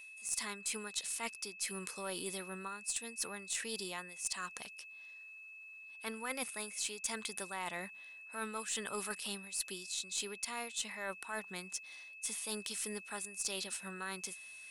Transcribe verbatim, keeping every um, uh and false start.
this time too much affected to employ either remonstrance or entreaty on this topic. And when at length she attempted the latter, her emotion overcame her speech, and she retired to her apartment to think, if in the present state of her mind to